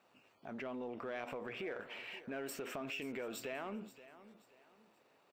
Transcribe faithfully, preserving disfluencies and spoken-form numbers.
I've drawn a little graph over here. Notice the function goes down,